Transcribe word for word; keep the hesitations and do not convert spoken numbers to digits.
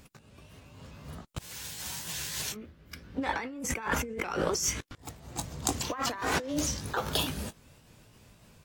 The onions got through the goggles. Watch out, please. Okay.